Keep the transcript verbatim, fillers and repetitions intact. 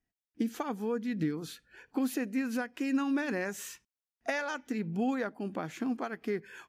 e favor de Deus, concedidos a quem não merece. Ela atribui a compaixão para que